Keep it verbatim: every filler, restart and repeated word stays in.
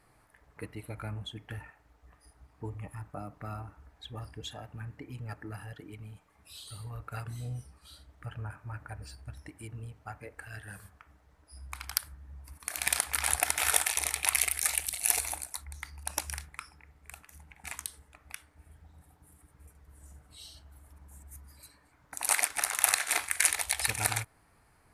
Ketika kamu sudah punya apa-apa, suatu saat nanti ingatlah hari ini bahwa kamu pernah makan seperti ini pakai garam. Sekarang